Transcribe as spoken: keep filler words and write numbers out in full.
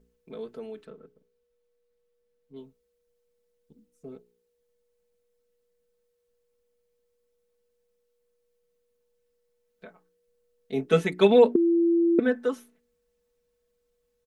Me gustó mucho, ¿verdad? Mm, mm, claro. Entonces, ¿cómo elementos